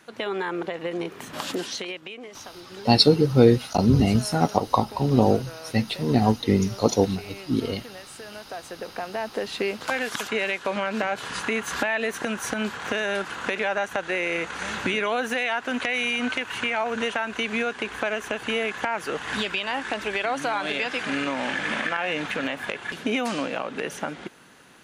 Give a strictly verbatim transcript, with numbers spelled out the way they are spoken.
帶咗要去粉嶺沙頭角公路石涌坳段嗰度買啲嘢。Deocamdată și fără să fie recomandat, știți, mai ales când sunt perioada asta de viroze, atunci ei încep și au deja antibiotic fără să fie cazul. E bine pentru viroză antibiotic? Nu, nu are niciun efect. Eu nu iau des antibiotic.